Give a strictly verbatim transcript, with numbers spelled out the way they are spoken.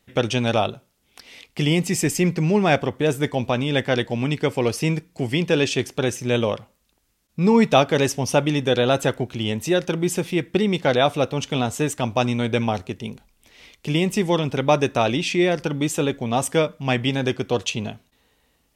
per generală. Clienții se simt mult mai apropiați de companiile care comunică folosind cuvintele și expresiile lor. Nu uita că responsabilii de relația cu clienții ar trebui să fie primii care află atunci când lansezi campanii noi de marketing. Clienții vor întreba detalii și ei ar trebui să le cunoască mai bine decât oricine.